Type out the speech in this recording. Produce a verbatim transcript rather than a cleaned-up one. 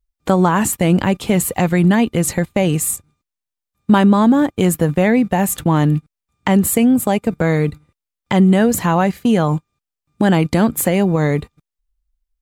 The last thing I kiss every night is her face. My mama is the very best one, and sings like a bird, and knows how I feel when I don't say a word.